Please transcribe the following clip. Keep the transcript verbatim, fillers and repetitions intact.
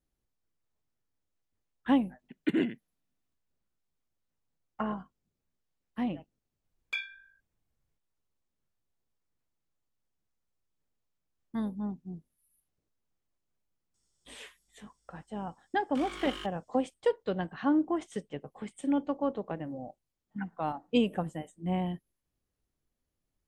はい。あ、はい。うんうんうん。そっか、じゃあ、なんかもしかしたら個室、ちょっとなんか半個室っていうか個室のところとかでも、なんかいいかもしれないですね。